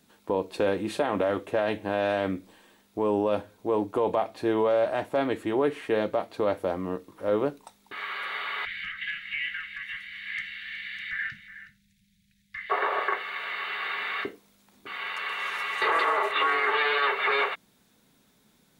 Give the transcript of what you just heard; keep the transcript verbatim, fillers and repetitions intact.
but uh, you sound okay. Um, we'll uh, we'll go back to uh, F M if you wish. Uh, back to F M. Over.